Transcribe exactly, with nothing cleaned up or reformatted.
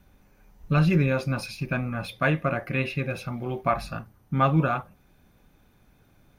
Les idees necessiten un espai per a créixer i desenvolupar-se, madurar.